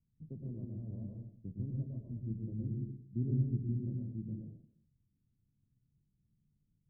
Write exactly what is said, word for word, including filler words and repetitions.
Tota una vegada que són capaços d'obtenir d'una eficient massiva.